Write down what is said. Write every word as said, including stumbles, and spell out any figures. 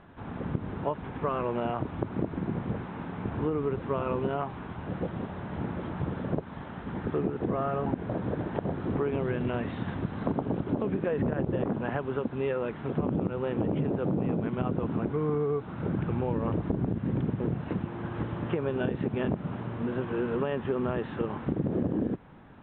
Off the throttle now. A little bit of throttle now. A little bit of throttle. Bring her in nice. Hope you guys got that, because my head was up in the air, like sometimes when I land, my chin's up in the air, my mouth open, like, oh, the moron. Came in nice again. It lands real nice, so